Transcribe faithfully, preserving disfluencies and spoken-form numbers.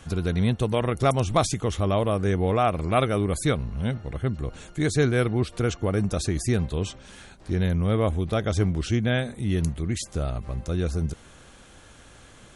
Entretenimiento, dos reclamos básicos a la hora de volar, larga duración, ¿eh? Por ejemplo. Fíjese, el Airbus trescientos cuarenta seiscientos tiene nuevas butacas en Busine y en Turista, pantallas de